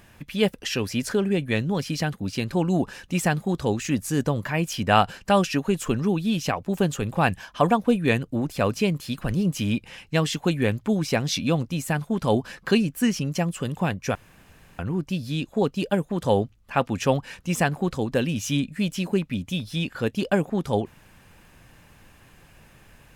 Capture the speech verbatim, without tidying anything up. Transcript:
P F 首席策略员诺西山图先透露，第三户头是自动开启的，到时会存入一小部分存款，好让会员无条件提款应急。要是会员不想使用第三户头，可以自行将存款转入第一或第二户头。他补充，第三户头的利息预计会比第一和第二户头